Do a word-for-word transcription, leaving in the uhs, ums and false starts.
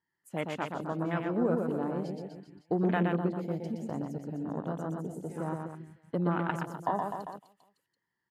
Zeit schaffen, aber mehr Ruhe vielleicht, um dann wirklich kreativ sein zu können, oder? Sonst ist es ja immer, also oft